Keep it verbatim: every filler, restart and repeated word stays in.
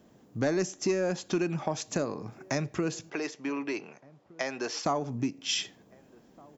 Balestier Student Hostel, Empress Place Building, and the South Beach.